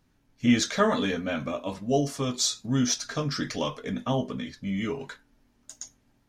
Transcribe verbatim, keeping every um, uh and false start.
He is currently a member of Wolferts Roost Country Club in Albany, New York.